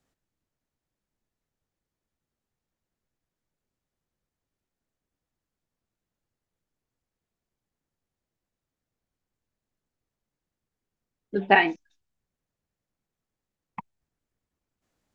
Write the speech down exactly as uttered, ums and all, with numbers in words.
Eu tenho.